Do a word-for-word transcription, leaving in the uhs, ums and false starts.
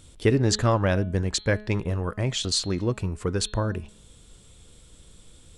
Kit and his comrade had been expecting and were anxiously looking for this party.